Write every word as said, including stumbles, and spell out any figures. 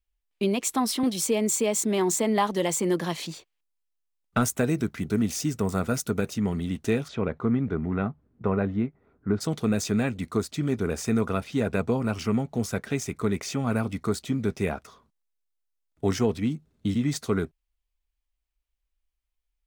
Une extension du C N C S met en scène l'art de la scénographie. Installé depuis deux mille six dans un vaste bâtiment militaire sur la commune de Moulins, dans l'Allier, le Centre national du costume et de la scénographie a d'abord largement consacré ses collections à l'art du costume de théâtre. Aujourd'hui, il illustre le